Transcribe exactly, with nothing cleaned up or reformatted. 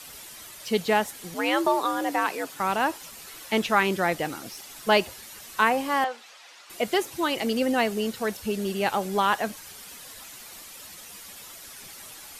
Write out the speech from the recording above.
to just ramble on about your product and try and drive demos. Like I have, at this point, I mean, even though I lean towards paid media, a lot of